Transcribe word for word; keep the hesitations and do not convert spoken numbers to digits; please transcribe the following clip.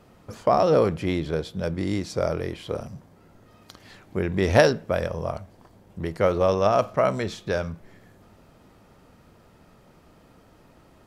Follow Jesus, Nabi Isa alayhi salam, will be helped by Allah, because Allah promised them